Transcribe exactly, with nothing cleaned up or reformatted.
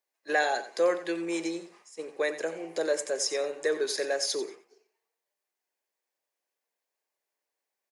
La Tour du Midi se encuentra junto a la estación de Bruselas Sur.